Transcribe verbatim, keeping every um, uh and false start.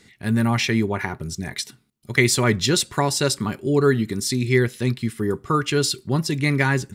and then I'll show you what happens next. Okay, so I just processed my order. You can see here, thank you for your purchase. Once again, guys,